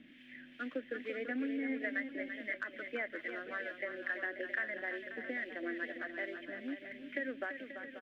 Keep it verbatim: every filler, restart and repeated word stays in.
În cursul zilei de mâine, vremea se menține apropiată de normalul termic al datei calendarii, cu speranța mai mare parte a regiunii, cerul va fi